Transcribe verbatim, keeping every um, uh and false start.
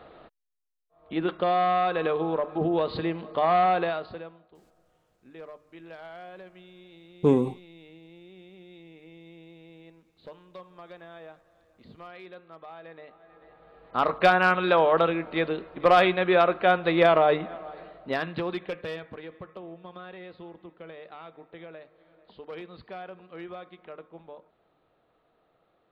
إذ قال له ربه أسلم قال أسلمت لرب العالمين. സ്വന്തം മകനായ ഇസ്മായിൽ എന്ന ബാലനെ അർക്കാനാണല്ലോ ഓർഡർ കിട്ടിയത്. ഇബ്രാഹിം നബി അർക്കാൻ തയ്യാറായി. ഞാൻ ചോദിക്കട്ടെ പ്രിയപ്പെട്ട ഉമ്മമാരെ, സുഹൃത്തുക്കളെ, ആ കുട്ടികളെ സുബഹി നിസ്കാരം ഒഴിവാക്കി കിടക്കുമ്പോ